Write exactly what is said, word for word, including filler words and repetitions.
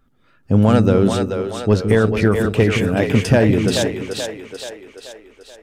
And one of those, one of those was air purification. I can tell you this.